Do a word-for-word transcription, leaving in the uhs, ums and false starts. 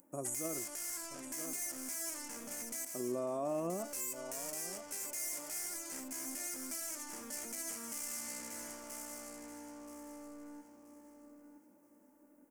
متهزرش. الله